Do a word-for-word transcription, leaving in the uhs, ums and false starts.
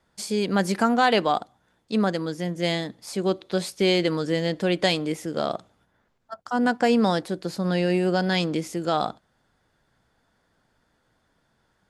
し、まあ時間があれば、今でも全然仕事としてでも全然取りたいんですが、なかなか今はちょっとその余裕がないんですが、